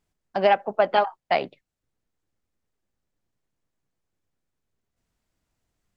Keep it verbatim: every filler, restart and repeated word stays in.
अगर आपको पता हो साइड।